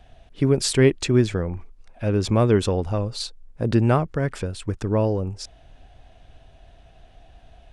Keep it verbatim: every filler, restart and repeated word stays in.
He went straight to his room at his mother's old house and did not breakfast with the Rollins.